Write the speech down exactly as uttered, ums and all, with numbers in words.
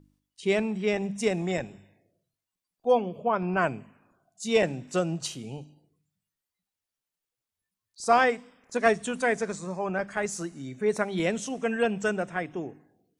天天见面，共患难，见真情。在这个就在这个时候呢，开始以非常严肃跟认真的态度